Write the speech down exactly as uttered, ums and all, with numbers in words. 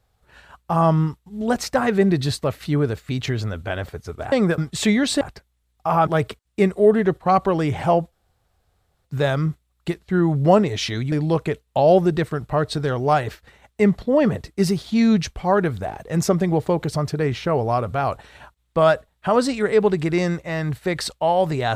Um, let's dive into just a few of the features and the benefits of that. So you're saying, uh, like, in order to properly help them get through one issue, you look at all the different parts of their life. Employment is a huge part of that, and something we'll focus on today's show a lot about. But how is it you're able to get in and fix all the aspects